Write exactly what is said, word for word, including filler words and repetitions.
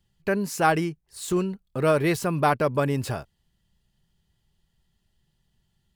Cotton sari सुन र रेसमबाट बनिन्छ।